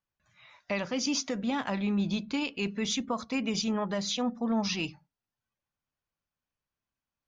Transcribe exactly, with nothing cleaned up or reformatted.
Elle résiste bien à l'humidité et peut supporter des inondations prolongées.